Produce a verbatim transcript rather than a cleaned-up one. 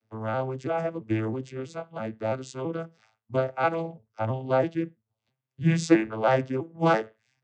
around with you. I have a beer with you or something like that, a soda. But I don't, I don't like it. You seem to like it. What?